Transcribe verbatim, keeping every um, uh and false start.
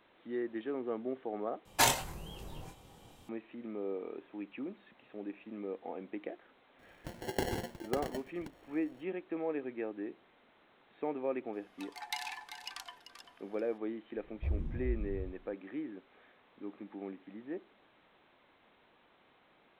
qui est déjà dans un bon format. Mes films euh, sur iTunes, qui sont des films en M P quatre, et ben, vos films, vous pouvez directement les regarder sans devoir les convertir. Donc voilà, vous voyez ici la fonction play n'est pas grise, donc nous pouvons l'utiliser.